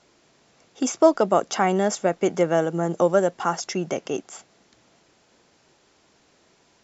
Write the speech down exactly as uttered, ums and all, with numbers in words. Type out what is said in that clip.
he spoke about China's rapid development over the past three decades